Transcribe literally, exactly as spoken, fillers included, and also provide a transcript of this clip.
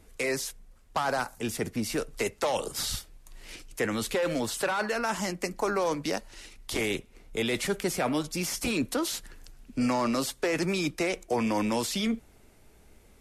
es para el servicio de todos. Y tenemos que demostrarle a la gente en Colombia que el hecho de que seamos distintos no nos permite o no nos impide